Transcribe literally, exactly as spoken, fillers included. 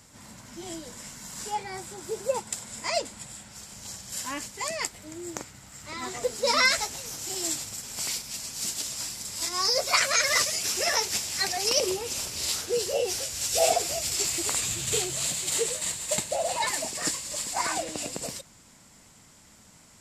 Ay! Aksak! Aksak! Aksak!